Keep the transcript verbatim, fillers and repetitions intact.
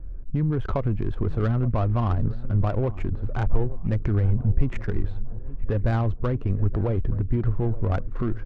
Numerous cottages were surrounded by vines and by orchards of apple, nectarine, and peach trees, their boughs breaking with the weight of the beautiful ripe fruit.